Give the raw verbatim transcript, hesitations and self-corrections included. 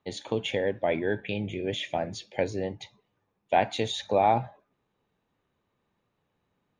is co-chaired by European Jewish Fund's president Vyacheslav